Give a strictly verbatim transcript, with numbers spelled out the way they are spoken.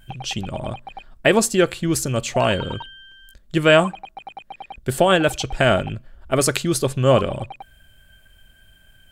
Gina. I was the accused in a trial. You were? Before I left Japan, I was accused of murder.